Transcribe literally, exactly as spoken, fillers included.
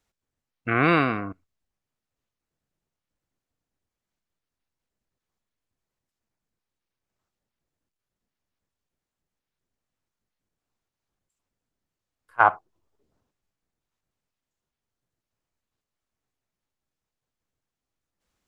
อืมครับ